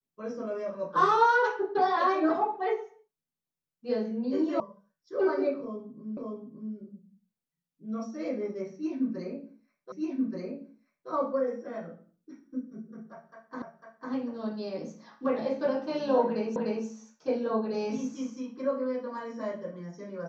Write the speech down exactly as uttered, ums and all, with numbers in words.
Por eso lo había roto. ¡Ah! ¡Ay, no, pues! Dios mío. Yo manejo, no sé, desde siempre, siempre, todo puede ser. Ay, no, Nieves. Bueno, espero que logres, que logres. Sí, sí, sí, creo que voy a tomar esa determinación y va a